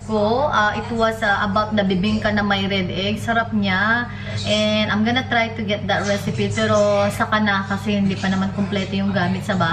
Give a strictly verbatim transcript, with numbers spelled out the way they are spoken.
ko. Uh, it was uh, about the bibingka na may red egg. Sarap niya. And I'm gonna try to get that recipe. Pero saka na kasi hindi pa naman kompleto yung gamit sa bahay.